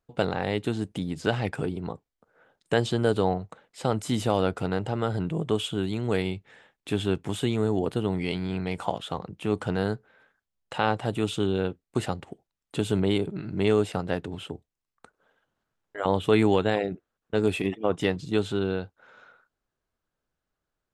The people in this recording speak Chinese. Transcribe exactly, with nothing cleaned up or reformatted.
本来就是底子还可以嘛，但是那种上技校的，可能他们很多都是因为，就是不是因为我这种原因没考上，就可能他他就是不想读，就是没没有想再读书，然后所以我在那个学校简直就是